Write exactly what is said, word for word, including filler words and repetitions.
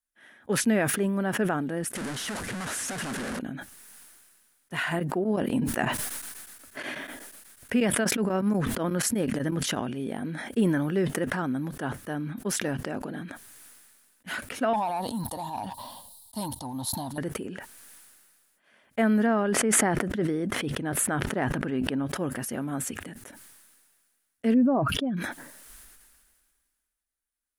och snöflingorna förvandlades till en tjock massa framför ögonen. Det här går inte. Petra slog av motorn och sneglade mot Charlie igen innan hon lutade pannan mot ratten och slöt ögonen. Jag klarar inte det här, tänkte hon och snövlade till. En rörelse i sätet bredvid fick henne att snabbt räta på ryggen och torka sig om ansiktet. Är du vaken?